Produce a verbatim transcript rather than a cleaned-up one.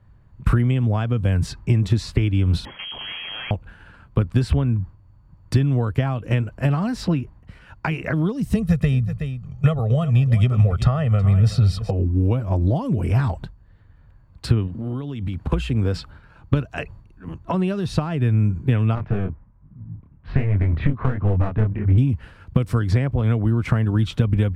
premium live events into stadiums. But this one didn't work out. And, and honestly, I, I really think that they, that they number one, number need one, to give it more time. I mean, this is a, way, a long way out to really be pushing this. But I, on the other side, and, you know, not to say anything too critical about W W E, but for example, you know, we were trying to reach W W E